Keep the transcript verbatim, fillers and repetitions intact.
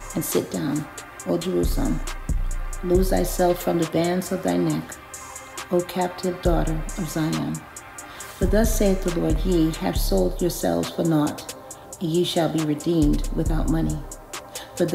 and sit down, O Jerusalem. Loose thyself from the bands of thy neck, O captive daughter of Zion. For thus saith the Lord, ye have sold yourselves for naught, and ye shall be redeemed without money.